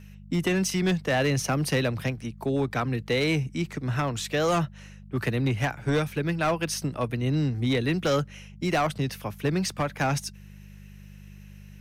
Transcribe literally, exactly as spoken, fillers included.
I denne time der er det en samtale omkring de gode gamle dage i Københavns gader. Du kan nemlig her høre Flemming Lauritsen og veninden Mia Lindblad i et afsnit fra Flemmings podcast.